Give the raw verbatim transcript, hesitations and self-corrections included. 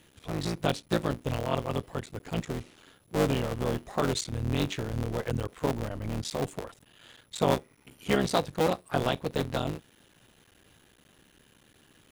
places. That's different than a lot of other parts of the country where they are very partisan in nature in, the, in their programming and so forth. So here in South Dakota, I like what they've done.